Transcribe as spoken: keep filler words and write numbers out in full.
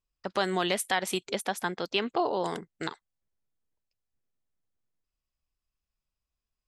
¿Te pueden molestar si estás tanto tiempo o no?